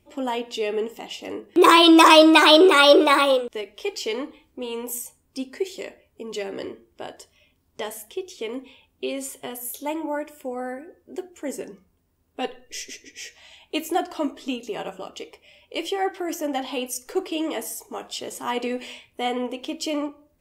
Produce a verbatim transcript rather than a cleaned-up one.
polite German fashion. Nein, nein, nein, nein, nein. The kitchen means die Küche in German, but das Kittchen is a slang word for the prison. But shh, shh, shh, it's not completely out of logic. If you're a person that hates cooking as much as I do, then the kitchen